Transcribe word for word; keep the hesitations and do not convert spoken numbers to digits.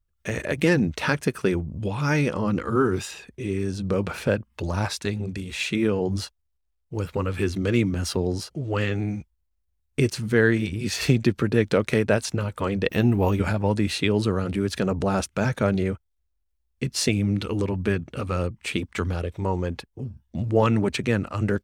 again, tactically, why on earth is Boba Fett blasting these shields with one of his mini missiles when it's very easy to predict, okay, that's not going to end while you have all these shields around you. It's going to blast back on you. It seemed a little bit of a cheap, dramatic moment. One which, again, under